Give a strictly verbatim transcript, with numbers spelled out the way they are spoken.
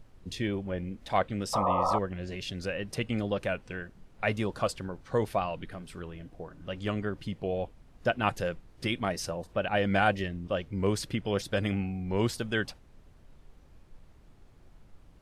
to when talking with some of these organizations, uh, taking a look at their ideal customer profile becomes really important. Like younger people, that not to date myself, but I imagine like most people are spending most of their time